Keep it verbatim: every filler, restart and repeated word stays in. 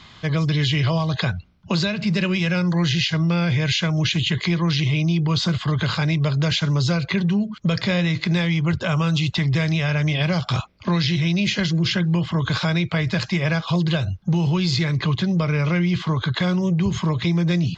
لەگەڵ درێژەی هەواڵەکان. وەزارەتی دەرەوەی ئێران ڕۆژی شەممە هێرشە موشکەکەی ڕۆژی هەینی بۆ سەر فڕۆکەخانەی بەغدا شەرمەزار کرد و بەکارێک ناوی برد ئامانجی تێکدانی ئارامی عێراقە. ڕۆژی هەینی شەش موشک بۆ فڕۆکەخانەی پایتەختی عێراق هەڵدران بۆ هۆی زیانکەوتن بە ڕێڕەوی فڕۆکەکان و دوو فڕۆکەی مەدەنی.